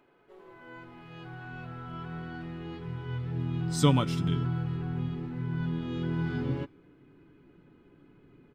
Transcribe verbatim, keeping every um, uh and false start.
So much to do.